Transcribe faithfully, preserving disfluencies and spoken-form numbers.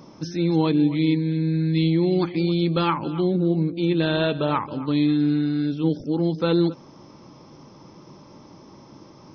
والجن يوحي بعضهم إلى بعض زخرف القول